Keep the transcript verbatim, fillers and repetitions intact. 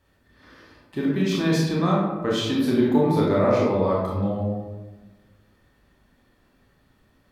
Кирпичная стена почти целиком загораживала окно.